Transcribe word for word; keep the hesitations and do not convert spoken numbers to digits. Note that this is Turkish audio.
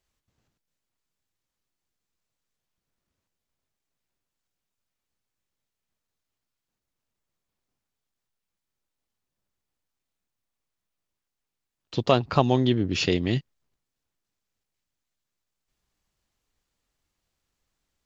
Tutankamon gibi bir şey mi?